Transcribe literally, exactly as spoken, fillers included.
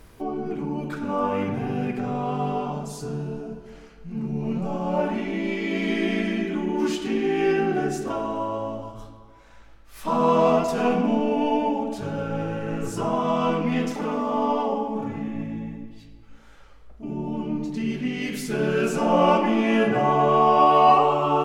Du kleine Gasse, nun Marie, du stilles Dach, Vater, Mutter, sang mir traurig, und die Liebste sah mir nach.